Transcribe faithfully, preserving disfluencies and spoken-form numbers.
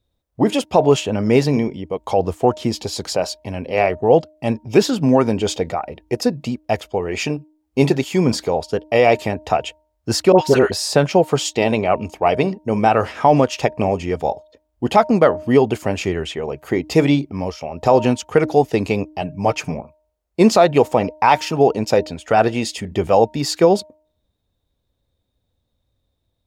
We've just published an amazing new ebook called The Four Keys to Success in an A I World, and this is more than just a guide. It's a deep exploration into the human skills that A I can't touch, the skills that are essential for standing out and thriving, no matter how much technology evolved. We're talking about real differentiators here, like creativity, emotional intelligence, critical thinking, and much more. Inside, you'll find actionable insights and strategies to develop these skills.